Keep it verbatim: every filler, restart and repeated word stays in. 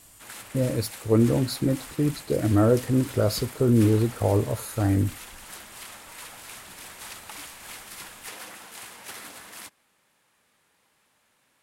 Er ist Gründungsmitglied der American Classical Music Hall of Fame.